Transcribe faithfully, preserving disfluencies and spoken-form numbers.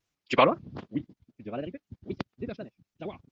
Tu parles loin? Oui. Tu diras la vérité? Oui. Détache ta nef. Tiens voir.